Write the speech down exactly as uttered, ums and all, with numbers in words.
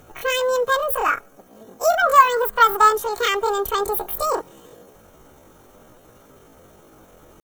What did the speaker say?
Crimean Peninsula, even during his presidential campaign in twenty sixteen.